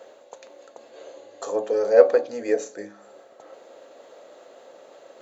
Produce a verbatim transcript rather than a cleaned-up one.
крутой рэп от невесты